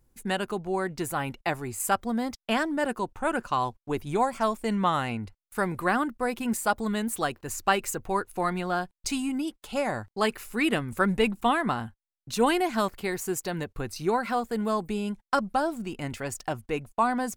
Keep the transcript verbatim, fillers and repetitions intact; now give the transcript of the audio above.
Medical Board designed every supplement and medical protocol with your health in mind. From groundbreaking supplements like the Spike Support Formula to unique care like Freedom from Big Pharma. Join a healthcare system that puts your health and well-being above the interest of Big Pharma's